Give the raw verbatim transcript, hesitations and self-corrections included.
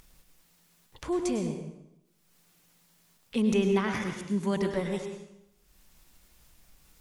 Putin. In den Nachrichten wurde berichtet,